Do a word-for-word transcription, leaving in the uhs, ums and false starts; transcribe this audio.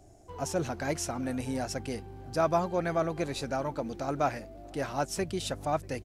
असल हकाइक सामने नहीं आ सके। जाँ बाहक होने वालों के रिश्तेदारों का मुतालबा है कि हादसे की शफाफ